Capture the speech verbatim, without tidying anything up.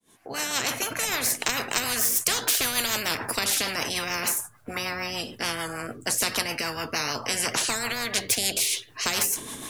Well, I think there's, I, I was still chewing on that question that you asked Mary um, a second ago about, is it harder to teach high